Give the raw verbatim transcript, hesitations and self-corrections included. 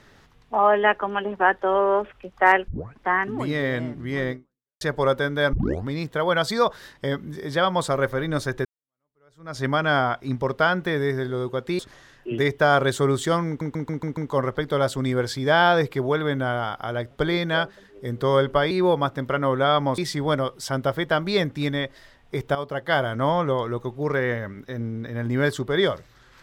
Hola, ¿cómo les va a todos? ¿Qué tal? ¿Cómo están? Bien, bien. Gracias por atender, ministra. Bueno, ha sido, eh, ya vamos a referirnos a este tema, pero es una semana importante desde lo educativo, sí, de esta resolución con respecto a las universidades que vuelven a, a la plena en todo el país. Más temprano hablábamos, y sí, bueno, Santa Fe también tiene esta otra cara, ¿no? Lo, lo que ocurre en, en el nivel superior.